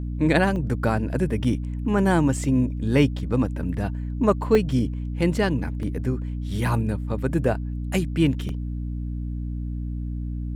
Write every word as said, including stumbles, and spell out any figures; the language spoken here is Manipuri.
ꯉꯔꯥꯡ ꯗꯨꯀꯥꯟ ꯑꯗꯨꯗꯒꯤ ꯃꯅꯥ-ꯃꯁꯤꯡ ꯂꯩꯈꯤꯕ ꯃꯇꯝꯗ ꯃꯈꯣꯏꯒꯤ ꯍꯦꯟꯖꯥꯡ ꯅꯥꯄꯤ ꯑꯗꯨ ꯌꯥꯝꯅ ꯐꯕꯗꯨꯗ ꯑꯩ ꯄꯦꯟꯈꯤ꯫